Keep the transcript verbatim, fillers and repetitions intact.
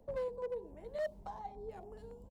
แม่ก็ถึงไม่ได้ไปอย่ามึง